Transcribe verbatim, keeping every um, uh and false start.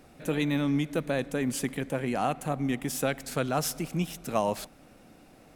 Mitarbeiterinnen und Mitarbeiter im Sekretariat haben mir gesagt, verlass dich nicht drauf.